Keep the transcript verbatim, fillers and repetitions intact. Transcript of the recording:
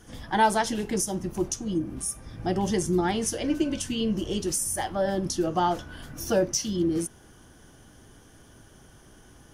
And I was actually looking something for twins. My daughter is nine, so anything between the age of seven to about thirteen is